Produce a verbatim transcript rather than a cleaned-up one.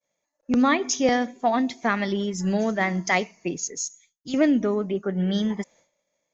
You might hear font families more than typefaces, even though they could mean the same.